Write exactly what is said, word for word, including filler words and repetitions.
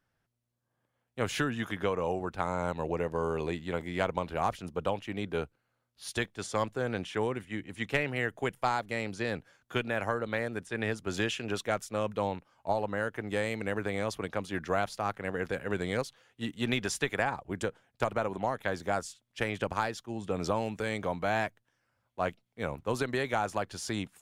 you know, sure, you could go to overtime or whatever. You know, you got a bunch of options, but don't you need to stick to something and show it? If you if you came here, quit five games in, couldn't that hurt a man that's in his position, just got snubbed on All-American game and everything else when it comes to your draft stock and everything everything else? You, you need to stick it out. We t- talked about it with Mark. He's guys changed up high schools, done his own thing, gone back. Like, you know, those N B A guys like to see